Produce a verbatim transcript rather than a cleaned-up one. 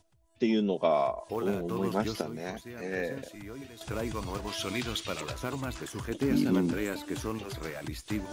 っていうのが思いましたね。えー、y hoy les traigo nuevos sonidos para las armas de su G T A San Andreas que son los realistic